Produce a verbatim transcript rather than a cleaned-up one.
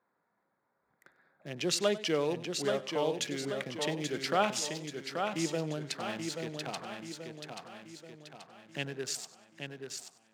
And just like Job, just like Job, to continue to trust, even when times get tough. And it is, and it is.